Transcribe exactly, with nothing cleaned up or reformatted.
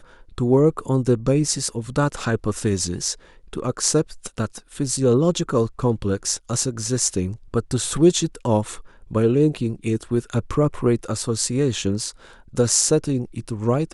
to work on the basis of that hypothesis, to accept that physiological complex as existing, but to switch it off by linking it with appropriate associations, thus setting it right